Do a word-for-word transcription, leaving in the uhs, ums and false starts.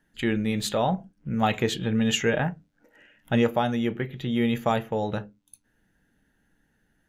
during the install, in my case it's administrator, and you'll find the Ubiquiti Unify folder.